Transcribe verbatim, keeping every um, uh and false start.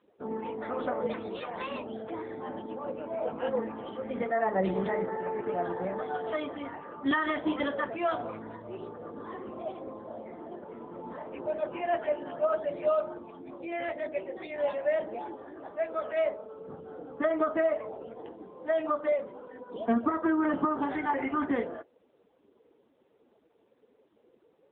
La deshidratación. Y cuando quieras el Señor, Señor, quieres el que te pide beber, tengo sed, tengo sed, tengo sed. El propio una esposa sin agricultura.